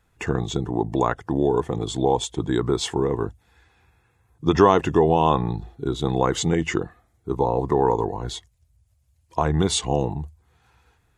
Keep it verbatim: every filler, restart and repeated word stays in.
turns into a black dwarf and is lost to the abyss forever. The drive to go on is in life's nature, evolved or otherwise. I miss home.